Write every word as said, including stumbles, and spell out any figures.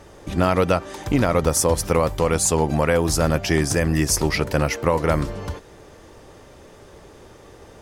naroda i naroda sa ostrva Toresovog Moreuza, na čijoj zemlji slušate naš program.